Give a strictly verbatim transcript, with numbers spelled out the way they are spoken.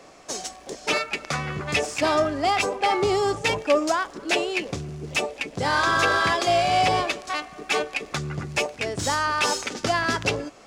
So let the music rock me, darling, 'cause I've got